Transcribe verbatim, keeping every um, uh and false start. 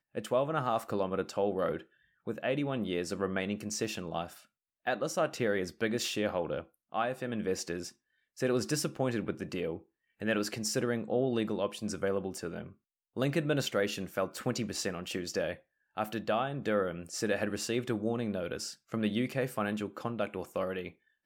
a twelve point five kilometre toll road with eighty-one years of remaining concession life. Atlas Arteria's biggest shareholder, I F M Investors, said it was disappointed with the deal and that it was considering all legal options available to them. Link administration fell twenty percent on Tuesday after Dye and Durham said it had received a warning notice from the U K Financial Conduct Authority